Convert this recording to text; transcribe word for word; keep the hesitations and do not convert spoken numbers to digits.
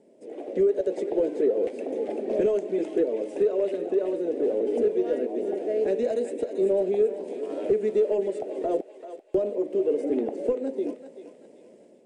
You wait at the checkpoint three hours. You know it means three hours. Three hours and three hours and three hours. It's every day like this. And they arrest, you know, here, every day almost uh, one or two Palestinians for nothing.